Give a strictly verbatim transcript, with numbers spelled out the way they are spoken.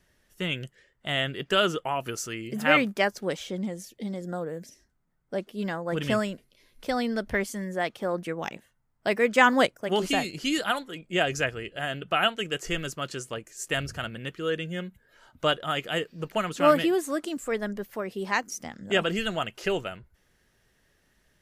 thing, and it does obviously. It's have... very Death Wish in his in his motives, like you know, like killing killing the persons that killed your wife. Like, or John Wick, like well, you he, said. he, I don't think, yeah, exactly, and but I don't think that's him as much as like Stem's kind of manipulating him. But like, I, the point I was trying well, to make. Well, he was looking for them before he had Stem. Though. Yeah, but he didn't want to kill them.